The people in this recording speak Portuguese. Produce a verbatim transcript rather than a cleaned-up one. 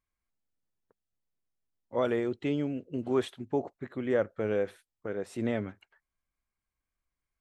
Olha, eu tenho um um gosto um pouco peculiar para para cinema.